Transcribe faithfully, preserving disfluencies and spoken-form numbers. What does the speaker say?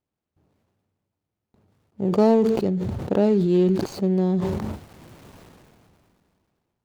галкин про ельцина